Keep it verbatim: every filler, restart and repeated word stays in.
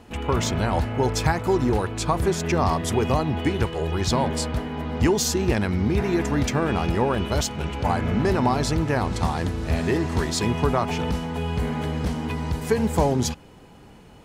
personnel will tackle your toughest jobs with unbeatable results. You'll see an immediate return on your investment by minimizing downtime and increasing production. FinFoam's